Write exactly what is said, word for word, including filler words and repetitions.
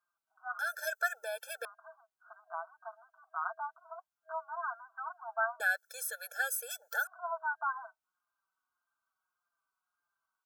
वहाँ घर पर बैठे बैठे खरीदारी करने की बात आती है तो मैं अमेज़न मोबाइल ऐप की सुविधा से दंग रह जाता है।